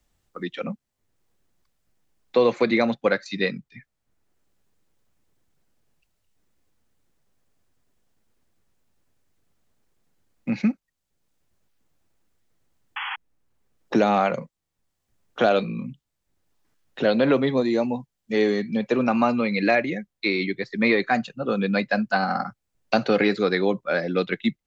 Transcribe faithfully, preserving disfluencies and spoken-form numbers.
mejor dicho, ¿no? Todo fue, digamos, por accidente. Ujú. Claro, claro, n- claro, no es lo mismo, digamos, eh, meter una mano en el área que yo que sé, medio de cancha, ¿no? Donde no hay tanta, tanto riesgo de gol para el otro equipo.